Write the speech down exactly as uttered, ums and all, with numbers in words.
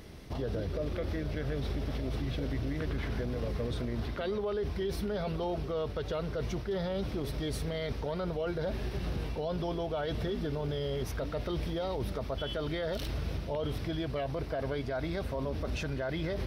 किया जाए। कल का केस जो है उसकी कुछ इन्वेस्टिगेशन भी हुई है जो शुगर ने वाकई में सुनील जी? कल वाले केस में हम लोग पहचान कर चुके हैं कि उस केस में कौन इन्वॉल्व है, कौन दो लोग आए थे जिन्होंने इसका कत्ल किया, उसका पता चल गया है और उसके लिए बराबर कार्रवाई जारी है, फॉलो अप एक्शन जारी है।